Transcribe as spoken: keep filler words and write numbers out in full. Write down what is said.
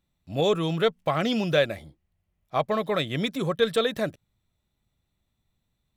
ମୋ ରୁମ୍‌ରେ ପାଣି ମୁନ୍ଦାଏ ନାହିଁ! ଆପଣ କ'ଣ ଏମିତି ହୋଟେଲ ଚଲେଇଥାନ୍ତି?